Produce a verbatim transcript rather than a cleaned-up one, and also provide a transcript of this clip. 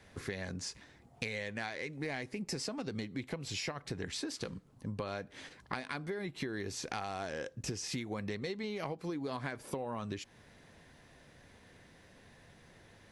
fans. And uh, I think to some of them it becomes a shock to their system. But I, I'm very curious uh, to see one day. Maybe, hopefully, we'll have Thor on the show.